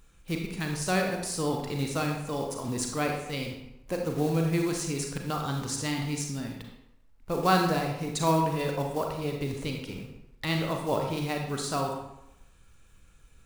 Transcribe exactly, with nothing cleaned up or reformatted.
He became so absorbed in his own thoughts on this great theme that the woman who was his could not understand his mood. But one day he told her of what he had been thinking, and of what he had resolved